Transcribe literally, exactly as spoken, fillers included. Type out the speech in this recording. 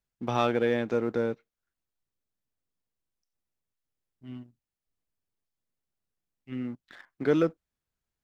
भाग रहे हैं इधर उधर। हम्म। हम्म। गलत।